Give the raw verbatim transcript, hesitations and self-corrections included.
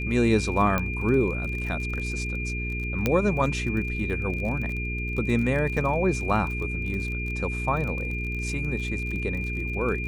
Amelia's alarm grew at the cat's persistence, and more than once she repeated her warning, but the American always laughed with amusement, till finally, seeing that she is beginning to be worried,